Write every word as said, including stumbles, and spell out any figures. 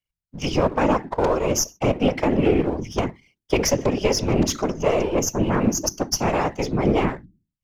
Δυο παρακόρες έπλεκαν λουλούδια και ξεδωριασμένες κορδέλες ανάμεσα στα ψαρά της μαλλιά.